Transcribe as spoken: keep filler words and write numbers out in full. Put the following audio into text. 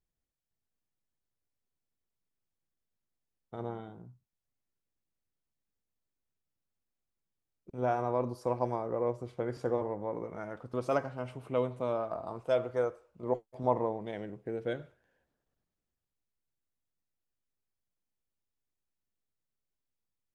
انا لا، انا برضو الصراحه ما جربتش، فنفسي اجرب برضه. انا كنت بسالك عشان اشوف لو انت عملتها قبل كده، نروح مره ونعمل وكده، فاهم؟